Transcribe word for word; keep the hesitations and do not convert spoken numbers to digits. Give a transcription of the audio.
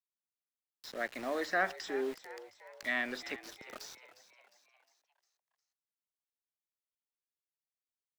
So I can always have two, and let's take this plus.